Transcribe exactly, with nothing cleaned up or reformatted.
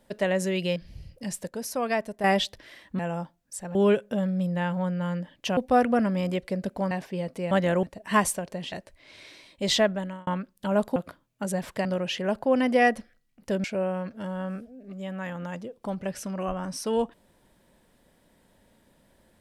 kötelező igény ezt a közszolgáltatást, el a szemről mindenhonnan Csapóparkban, ami egyébként a kon elfiheti a magyar háztartását. És ebben a, a lakók, az ef ká Dorosi lakónegyed, több ö, ö, ilyen nagyon nagy komplexumról van szó.